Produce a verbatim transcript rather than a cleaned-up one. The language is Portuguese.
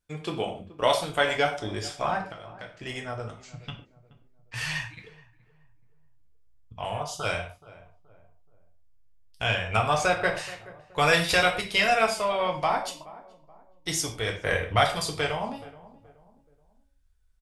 Muito bom. O próximo vai ligar tudo. Esse fala, ah, cara, eu não quero que ligue nada, não. Nossa, é. É, na nossa época, quando a gente era pequeno, era só Batman e Super, é, Batman Super-Homem